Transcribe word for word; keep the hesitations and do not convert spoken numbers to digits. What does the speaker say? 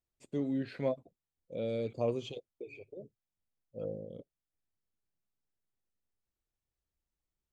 Tipe uyuşma e, tarzı şey yaşadı. E,